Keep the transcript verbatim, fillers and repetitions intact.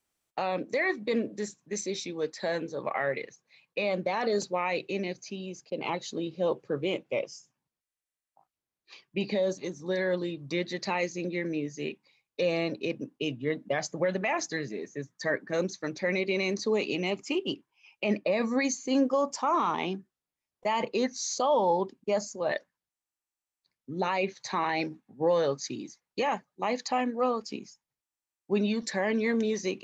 Um, there has been this, this issue with tons of artists, and that is why N F Ts can actually help prevent this, because it's literally digitizing your music, and it, it you're, that's the, where the masters is. It comes from turning it into an N F T. And every single time that it's sold, guess what? Lifetime royalties. Yeah, lifetime royalties. When you turn your music